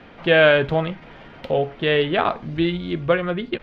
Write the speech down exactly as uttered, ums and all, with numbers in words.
eh, Tony. Och eh, ja, vi börjar med video.